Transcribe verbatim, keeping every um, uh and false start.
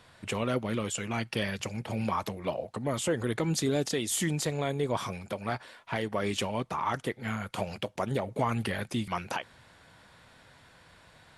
咗咧委內瑞拉嘅總統馬杜羅。咁啊，雖然佢哋今次咧即係宣稱咧呢個行動咧係為咗打擊啊同毒品有關嘅一啲問題。